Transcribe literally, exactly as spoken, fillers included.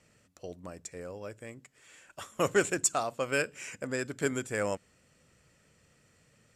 pulled my tail, I think, over the top of it, and they had to pin the tail on.